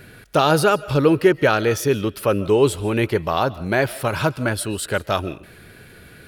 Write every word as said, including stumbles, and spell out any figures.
تازہ پھلوں کے پیالے سے لطف اندوز ہونے کے بعد میں فرحت محسوس کرتا ہوں۔